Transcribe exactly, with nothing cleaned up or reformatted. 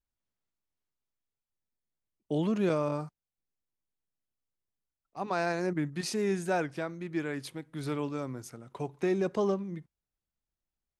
Olur ya. Ama yani ne bileyim bir şey izlerken bir bira içmek güzel oluyor mesela. Kokteyl yapalım.